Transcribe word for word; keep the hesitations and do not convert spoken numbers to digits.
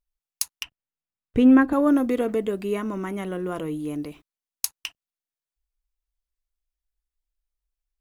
Piny makawuono biro bedo gi yamo manyalo lwaro yiende.